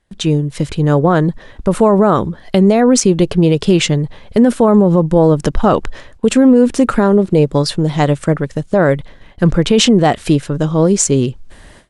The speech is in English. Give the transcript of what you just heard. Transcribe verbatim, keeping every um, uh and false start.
June fifteen oh one, before Rome, and there received a communication in the form of a bull of the Pope, which removed the crown of Naples from the head of Frederick the Third and partitioned that fief of the Holy See.